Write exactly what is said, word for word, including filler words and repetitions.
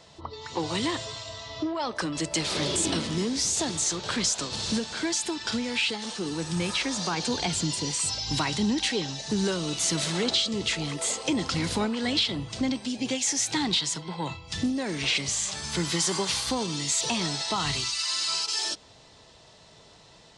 O wala. Welcome the difference of new Sunsilk Crystal. The crystal clear shampoo with nature's vital essences. Vitanutrium. Loads of rich nutrients in a clear formulation na nagbibigay sustansya sa buhok. Nourishes for visible fullness and body.